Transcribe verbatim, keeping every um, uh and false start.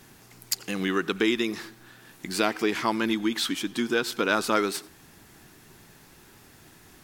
And we were debating exactly how many weeks we should do this, but as I was